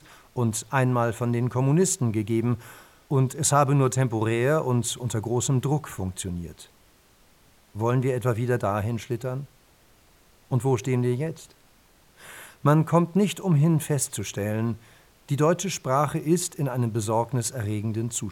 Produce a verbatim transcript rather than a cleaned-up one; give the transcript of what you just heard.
und einmal von den Kommunisten gegeben, und es habe nur temporär und unter großem Druck funktioniert. Wollen wir etwa wieder dahin schlittern? Und wo stehen wir jetzt? Man kommt nicht umhin festzustellen, die deutsche Sprache ist in einem besorgniserregenden Zustand.